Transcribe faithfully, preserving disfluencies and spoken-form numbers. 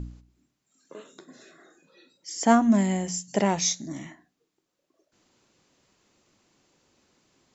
самое страшное